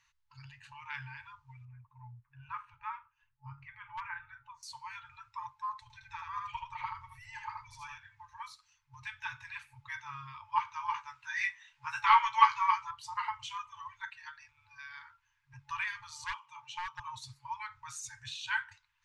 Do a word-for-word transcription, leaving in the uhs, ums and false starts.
خليك في ورق العنب والكروب اللف ده. وهتجيب الورق اللي انت الصغير اللي انت قطعته وتبدا بقى تحط حبه فيه حبه صغيرين من الرز وتبدا تلفه كده واحده واحده. انت ايه هتتعود واحده واحده. بصراحه مش هقدر اقول لك يعني الطريقه بالظبط، مش هقدر اوصفها لك، بس بالشكل